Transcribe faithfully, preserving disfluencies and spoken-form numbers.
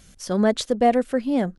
So much the better for him.